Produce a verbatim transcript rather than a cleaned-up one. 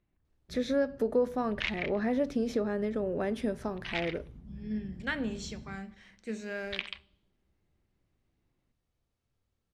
就是不够放开，我还是挺喜欢那种完全放开的。嗯，那你喜欢就是